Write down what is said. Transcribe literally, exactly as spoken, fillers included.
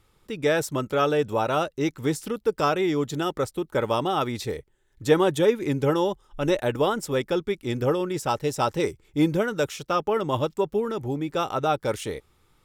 Gas મંત્રાલય દ્વારા એક વિસ્તૃત કાર્યયોજના પ્રસ્તુત કરવામાં આવી છે, જેમાં જૈવ ઇંધણો અને એડવાન્સ વૈકલ્પિક ઇંધણોની સાથે સાથે ઇંધણ દક્ષતા પણ મહત્ત્વપૂર્ણ ભૂમિકા અદા કરશે.